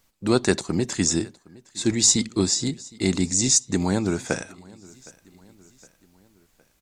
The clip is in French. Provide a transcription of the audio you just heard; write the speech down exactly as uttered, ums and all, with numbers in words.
doit être maîtrisé, celui-ci aussi, et il existe des moyens de le faire.